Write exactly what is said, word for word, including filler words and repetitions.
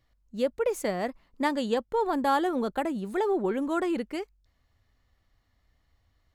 எப்படி சார் நாங்க எப்போ வந்தாலும் உங்க கடை இவ்வளவு ஒழுங்கோட இருக்கு?